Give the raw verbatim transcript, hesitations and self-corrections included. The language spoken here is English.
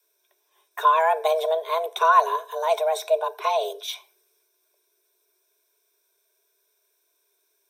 Kyra, Benjamin and Tyler are later rescued by Paige.